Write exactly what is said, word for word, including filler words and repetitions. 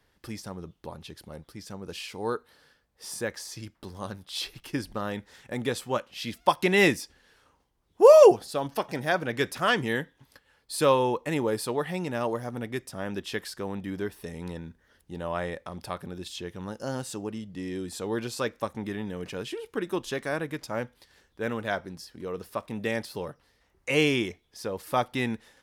Please tell me the blonde chick's mine. Please tell me the short, sexy blonde chick is mine. And guess what? She fucking is. Woo! So I'm fucking having a good time here. So anyway, so we're hanging out. We're having a good time. The chicks go and do their thing. And, you know, I, I'm talking to this chick. I'm like, uh, so what do you do? So we're just like fucking getting to know each other. She was a pretty cool chick. I had a good time. Then what happens? We go to the fucking dance floor. Ay, so fucking